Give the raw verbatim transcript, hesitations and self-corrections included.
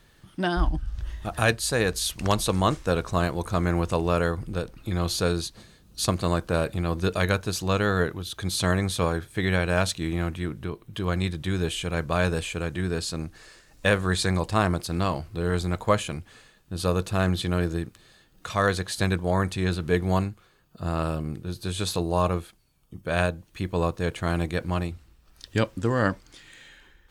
now? I'd say it's once a month that a client will come in with a letter that, you know, says something like that. You know, th- I got this letter, it was concerning, so I figured I'd ask you, you know, do you do, do I need to do this? Should I buy this? Should I do this? And every single time it's a no. There isn't a question. There's other times, you know, the car's extended warranty is a big one. Um, there's, there's just a lot of bad people out there trying to get money. Yep, there are.